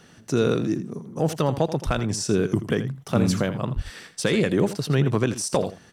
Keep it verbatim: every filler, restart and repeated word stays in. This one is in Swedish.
Ofta man pratar om träningsupplägg, träningsscheman, så är det ju ofta som du är inne på väldigt stat,